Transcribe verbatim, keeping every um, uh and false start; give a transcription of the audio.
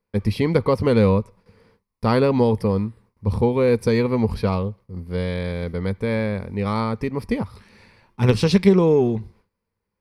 תשעים דקות מלאות, טיילר מורטון, בחור צעיר ומוכשר, ובאמת נראה עתיד מבטיח. אני חושב שכאילו,